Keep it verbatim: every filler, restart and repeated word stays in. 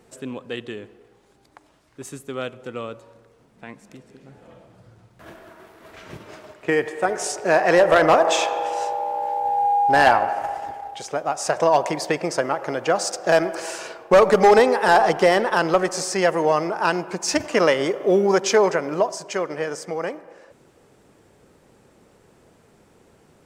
in what they do. This is the word of the Lord. Thanks be to God. Good. Thanks, uh, Elliot, very much. Now, just let that settle. I'll keep speaking so Matt can adjust. Um, well, good morning uh, again, and lovely to see everyone, and particularly all the children. Lots of children here this morning.